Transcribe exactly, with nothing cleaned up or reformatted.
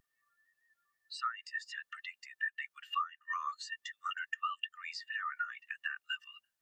Scientists had predicted that they would find rocks at two hundred twelve degrees Fahrenheit at that level